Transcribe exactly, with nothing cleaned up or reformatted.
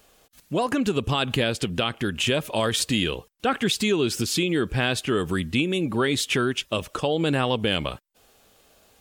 Welcome to the podcast of Doctor Jeff R. Steele. Doctor Steele is the senior pastor of Redeeming Grace Church of Cullman, Alabama.